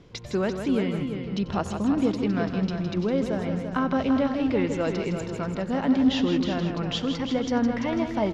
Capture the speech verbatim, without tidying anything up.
zu erzielen. Die Passform wird immer individuell sein, aber in der Regel sollte insbesondere an den Schultern und Schulterblättern keine Falten